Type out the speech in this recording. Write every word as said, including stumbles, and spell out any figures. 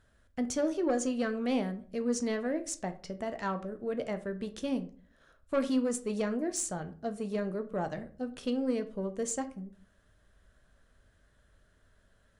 Until he was a young man, it was never expected that Albert would ever be king, for he was the younger son of the younger brother of King Leopold the Second.